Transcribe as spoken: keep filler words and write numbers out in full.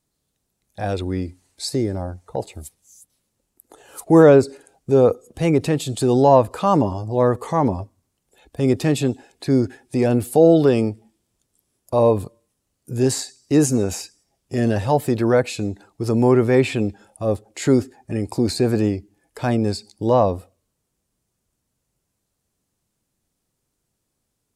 as we see in our culture. Whereas the paying attention to the law of karma, the law of karma, paying attention to the unfolding of this isness in a healthy direction with a motivation of truth and inclusivity, kindness, love.